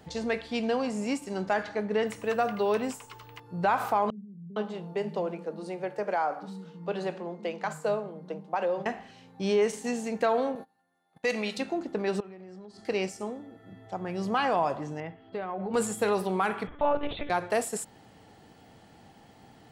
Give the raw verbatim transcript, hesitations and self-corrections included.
O cientismo é que não existe na Antártica grandes predadores da fauna bentônica, dos invertebrados. Por exemplo, não tem cação, não tem tubarão, né? E esses, então, permite com que também os organismos cresçam tamanhos maiores, né? Tem algumas estrelas do mar que podem chegar até sessenta